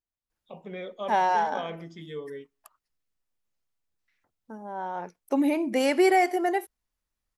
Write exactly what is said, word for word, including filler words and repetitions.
अपने अपने हाँ। बाहर की चीजें हो गई। हाँ तुम हिंट दे भी रहे थे, मैंने